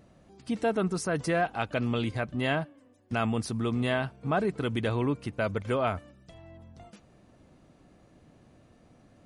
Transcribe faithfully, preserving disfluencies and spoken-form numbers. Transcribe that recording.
Kita tentu saja akan melihatnya, namun sebelumnya, mari terlebih dahulu kita berdoa.